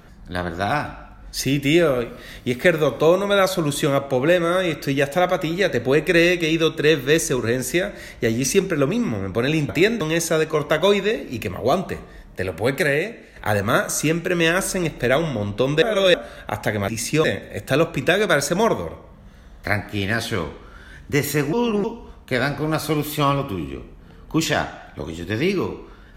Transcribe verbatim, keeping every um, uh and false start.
La verdad. Sí, tío. Y es que el doctor no me da solución al problema y estoy ya hasta la patilla. Te puedes creer que he ido tres veces a urgencias y allí siempre lo mismo. Me pone el intiendo esa de cortacoides y que me aguante. ¿Te lo puedes creer? Además, siempre me hacen esperar un montón de horas hasta que me maldición. Está el hospital que parece Mordor. Tranquila, yo. De seguro que dan con una solución a lo tuyo. Escucha, lo que yo te digo.